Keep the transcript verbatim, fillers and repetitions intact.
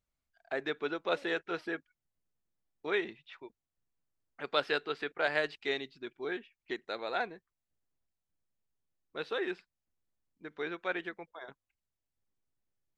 Aí depois eu passei a torcer. Oi, desculpa. Eu passei a torcer pra Red Kennedy depois, porque ele tava lá, né? Mas só isso. Depois eu parei de acompanhar.